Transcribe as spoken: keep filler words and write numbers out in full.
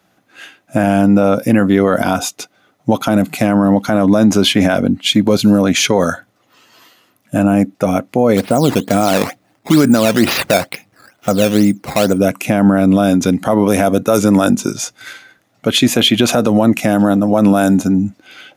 And the interviewer asked what kind of camera and what kind of lenses she had, and she wasn't really sure. And I thought, boy, if that was a guy, he would know every spec of every part of that camera and lens and probably have a dozen lenses. But she said she just had the one camera and the one lens, and